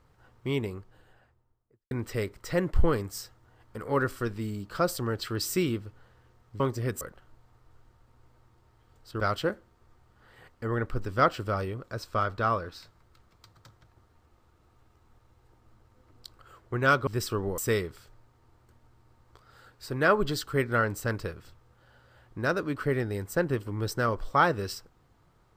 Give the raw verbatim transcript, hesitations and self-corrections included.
meaning it's going to take ten points in order for the customer to receive, going to hit so voucher, and we're going to put the voucher value as five dollars. We're now going to this reward, save. So now we just created our incentive. Now that we created the incentive, we must now apply this